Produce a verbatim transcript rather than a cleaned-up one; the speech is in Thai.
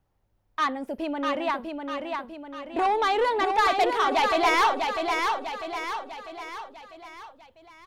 อ่านหนังสือพิมพ์วันนี้เรียงพิมพ์วันนี้เรียงพิมพ์วันนี้เรียงรู้ไหมเรื่องนั้นกลายเป็นข่าวใหญ่ไปแล้วใหญ่ไปแล้วใหญ่ไปแล้วใหญ่ไปแล้วใหญ่ไปแล้วใหญ่ไปแล้ว